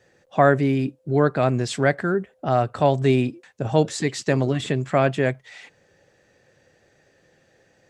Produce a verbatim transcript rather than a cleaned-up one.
Harvey work on this record uh, called the, the Hope six Demolition Project.